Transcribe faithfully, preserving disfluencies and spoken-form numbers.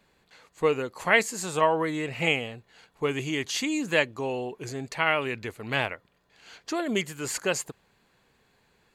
For the crisis is already at hand. Whether he achieves that goal is entirely a different matter. Joining me to discuss the